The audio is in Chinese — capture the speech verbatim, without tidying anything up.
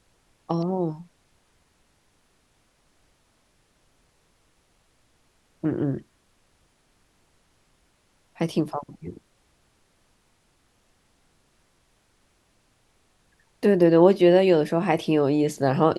哦，嗯嗯，还挺方便。对对对，我觉得有的时候还挺有意思的。然后